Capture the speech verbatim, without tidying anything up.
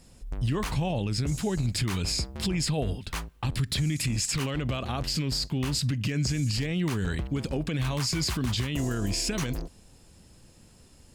Your call is important to us. Please hold. Opportunities to learn about optional schools begins in January with open houses from January seventh